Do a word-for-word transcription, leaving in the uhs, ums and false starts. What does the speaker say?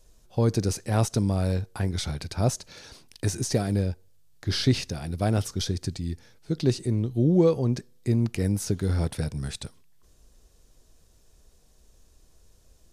heute das erste Mal eingeschaltet hast. Es ist ja eine Geschichte, eine Weihnachtsgeschichte, die wirklich in Ruhe und in Gänze gehört werden möchte.